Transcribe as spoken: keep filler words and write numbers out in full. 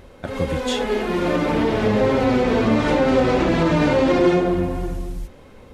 Marković.